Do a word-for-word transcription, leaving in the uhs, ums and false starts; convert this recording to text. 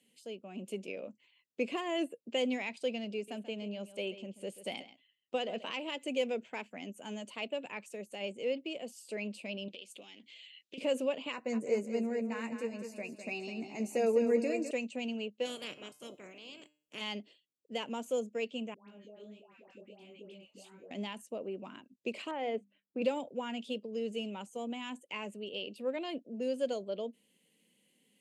actually going to do, because then you're actually going to do something and you'll stay consistent. But if I had to give a preference on the type of exercise, it would be a strength training based one. Because what happens is when we're not doing strength training, and so when we're doing strength training, we feel that muscle burning, and that muscle is breaking down and building back up again and getting stronger. And that's what we want, because we don't want to keep losing muscle mass as we age. We're going to lose it a little